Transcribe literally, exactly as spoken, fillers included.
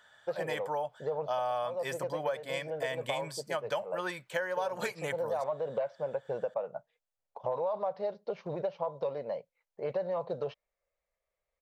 in April um, is the blue-white game, and games you know don't really carry a lot of weight in April. আমাদের ব্যাটসম্যানরা খেলতে পারে না, ঘরোয়া মাঠের তো সুবিধা সব দলই নাই, এটা নিয়ে ওকে দোষ